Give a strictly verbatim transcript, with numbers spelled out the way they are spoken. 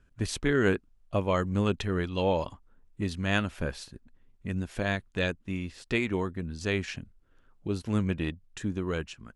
The spirit of our military law is manifested in the fact that the state organization was limited to the regiment.